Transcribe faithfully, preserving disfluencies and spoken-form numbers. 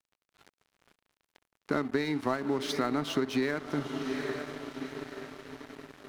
Também vai mostrar na sua dieta